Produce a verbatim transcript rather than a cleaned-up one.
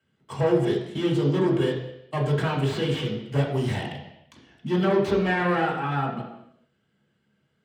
COVID. Here's a little bit of the conversation that we had. You know, Tamara, um,